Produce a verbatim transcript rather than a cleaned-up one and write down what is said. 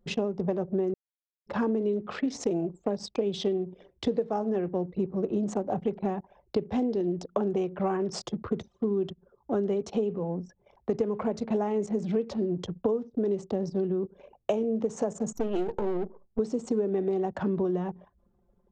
social development, come an increasing frustration to the vulnerable people in South Africa dependent on their grants to put food on their tables. The Democratic Alliance has written to both Minister Zulu and the SASSA C E O, Busisiwe Memela Kambula,